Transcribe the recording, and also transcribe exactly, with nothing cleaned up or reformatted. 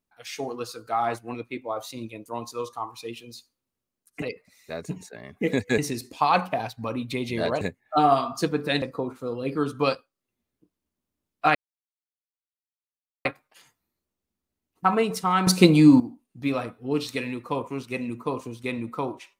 a short list of guys. One of the people I've seen getting thrown to those conversations. Hey, that's insane. This is podcast buddy J J Redick, um, to potential coach for the Lakers, but I like how many times can you be like, we'll just get a new coach, we'll just get a new coach, we'll just get a new coach.